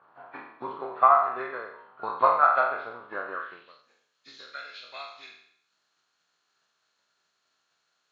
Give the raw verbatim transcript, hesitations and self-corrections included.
उसको उठा के ले गए और बंदा करके समझ दिया गया उसके ऊपर। इससे पहले शबाब की